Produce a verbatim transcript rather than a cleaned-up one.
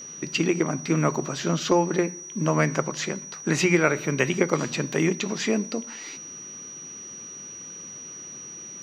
Chile, que mantiene una ocupación sobre noventa por ciento. Le sigue la región de Arica con ochenta y ocho por ciento